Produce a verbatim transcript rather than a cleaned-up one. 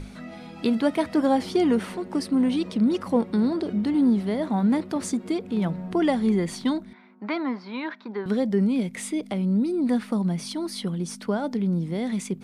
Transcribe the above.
Il doit cartographier le fond cosmologique micro-ondes de l'univers en intensité et en polarisation, des mesures qui devraient donner accès à une mine d'informations sur l'histoire de l'univers et ses